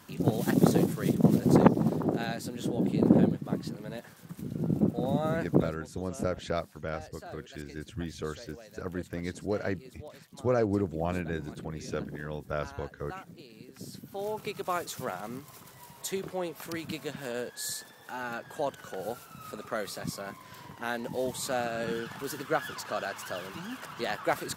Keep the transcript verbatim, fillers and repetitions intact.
or episode three, one of the two. Uh, so I'm just walking home with bags in a minute. Or get better. It's the one-stop shop for basketball uh, so coaches. It's resources. It's everything. It's what I. It's what I would have wanted as a twenty-seven-year-old basketball uh, coach. That is four gigabytes RAM, two point three gigahertz uh, quad core for the processor, and also was it the graphics card I had to tell them? Mm-hmm. Yeah, graphics